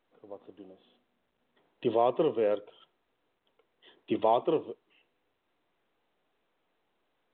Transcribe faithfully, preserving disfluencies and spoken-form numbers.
wat gedoen is. Die water werk. Die water